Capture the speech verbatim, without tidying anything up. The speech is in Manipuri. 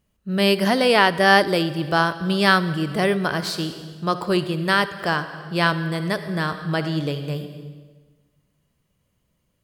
ꯃꯦꯘꯥꯂꯌꯥꯗ ꯂꯩꯔꯤꯕ ꯃꯤꯌꯥꯝꯒꯤ ꯙꯔꯃ ꯑꯁꯤ ꯃꯈꯣꯏꯒꯤ ꯅꯥꯠꯀ ꯌꯥꯝꯅ ꯅꯛꯅ ꯃꯔꯤ ꯂꯩꯅꯩ꯫